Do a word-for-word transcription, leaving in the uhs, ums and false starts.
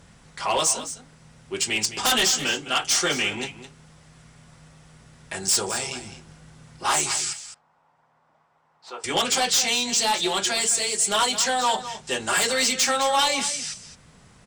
Collison, which means punishment, not trimming. And Zoain, life. So if you want to try to change that, you want to try to say it's not eternal, then neither is eternal life.